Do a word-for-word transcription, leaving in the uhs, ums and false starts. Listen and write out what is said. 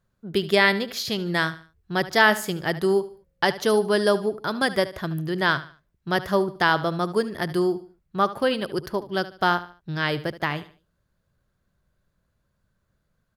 ꯕꯤꯒ꯭ꯌꯥꯅꯤꯛꯁꯤꯡꯅ ꯃꯆꯥꯁꯤꯡ ꯑꯗꯨ ꯑꯆꯧꯕ ꯂꯧꯕꯨꯛ ꯑꯃꯗ ꯊꯝꯗꯨꯅ ꯃꯊꯧ ꯇꯥꯕ ꯃꯒꯨꯟ ꯑꯗꯨ ꯃꯈꯣꯏꯅ ꯎꯠꯊꯣꯛꯂꯛꯄ ꯉꯥꯏꯕ ꯇꯥꯏ꯫